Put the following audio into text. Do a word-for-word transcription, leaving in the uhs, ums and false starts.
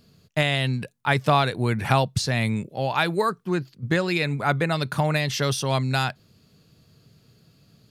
And I thought it would help saying, oh, I worked with Billy and I've been on the Conan show, so I'm not